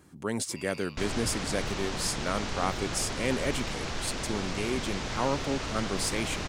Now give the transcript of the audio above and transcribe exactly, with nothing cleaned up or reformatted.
brings together business executives, nonprofits, and educators to engage in powerful conversation